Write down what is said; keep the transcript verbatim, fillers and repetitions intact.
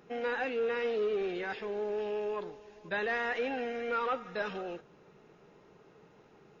أن لن يحور بلى إن ربه